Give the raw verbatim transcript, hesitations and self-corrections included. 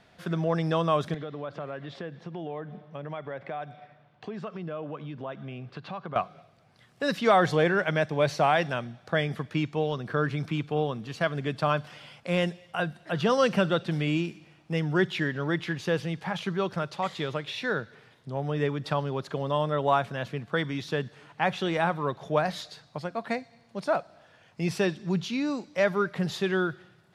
For the morning, knowing I was going to go to the West Side, I just said to the Lord, under my breath, God, please let me know what you'd like me to talk about. Then a few hours later, I'm at the West Side, and I'm praying for people and encouraging people and just having a good time. And a, a gentleman comes up to me named Richard, and Richard says to me, Pastor Bill, can I talk to you? I was like, sure. Normally, they would tell me what's going on in their life and ask me to pray, but he said, actually, I have a request. I was like, okay, what's up? And he said, would you ever consider